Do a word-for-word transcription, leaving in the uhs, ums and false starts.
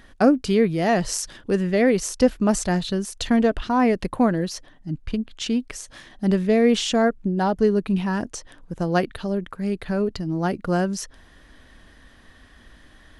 Oh dear, yes, with very stiff mustaches turned up high at the corners, and pink cheeks, and a very sharp, knobbly-looking hat, with a light-colored grey coat and light gloves.